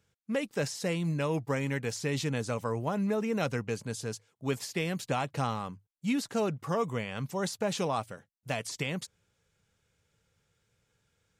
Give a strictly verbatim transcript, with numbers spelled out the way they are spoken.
Make the same no-brainer decision as over one million other businesses with Stamps dot com. Use code PROGRAM for a special offer. That's Stamps.